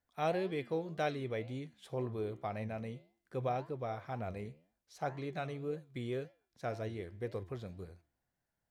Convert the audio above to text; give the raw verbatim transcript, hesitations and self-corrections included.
आरो बेखौ दालि बायदि झलबो बानायनानै गोबा गोबा हानानै साग्लिनानैबो बेयो जाजायो बेदरफोरजोंबो।